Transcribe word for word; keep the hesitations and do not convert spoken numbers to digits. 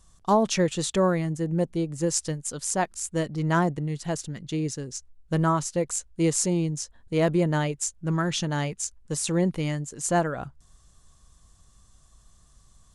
All church historians admit the existence of sects that denied the New Testament Jesus. The Gnostics, the Essenes, the Ebionites, the Marcionites, the Cerinthians, et cetera.